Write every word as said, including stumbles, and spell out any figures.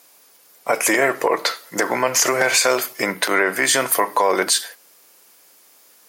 At the airport, the woman threw herself into revision for college.